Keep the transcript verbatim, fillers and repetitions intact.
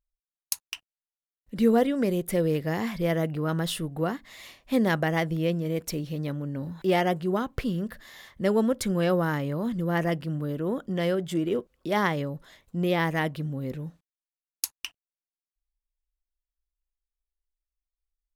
Riũa riumĩrĩte wega rĩa rangi wa macungwa, hena mbarathi yenyerete ihenya mũno ya rangi wa pink, naguo mũting'oe wayo nĩ wa rangi mwerũ, nayo njuĩrĩ yayo nĩ ya rangi mwerũ.